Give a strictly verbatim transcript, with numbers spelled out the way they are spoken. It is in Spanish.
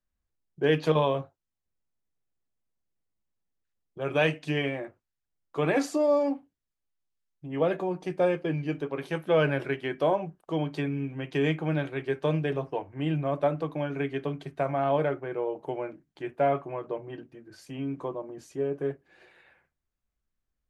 De hecho, la verdad es que con eso, igual como que está dependiente. Por ejemplo, en el reggaetón, como que me quedé como en el reggaetón de los dos mil, no tanto como el reggaetón que está más ahora, pero como el que estaba como el dos mil cinco, dos mil siete.